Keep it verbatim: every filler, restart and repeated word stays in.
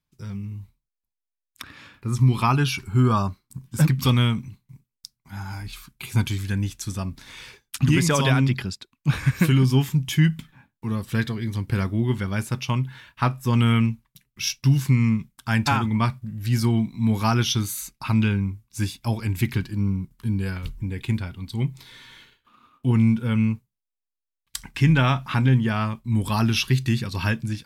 ähm, das ist moralisch höher. Es gibt so eine, ah, ich krieg's natürlich wieder nicht zusammen. Du Irgend bist ja auch so der Antichrist. Philosophentyp oder vielleicht auch irgendein so Pädagoge, wer weiß das schon, hat so eine Stufeneinteilung ah. gemacht, wie so moralisches Handeln sich auch entwickelt in, in, der, in der Kindheit und so. Und ähm, Kinder handeln ja moralisch richtig, also halten sich